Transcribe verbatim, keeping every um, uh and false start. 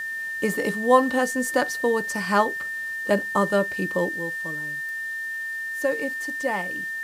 is that if one person steps forward to help, then other people will follow. So if today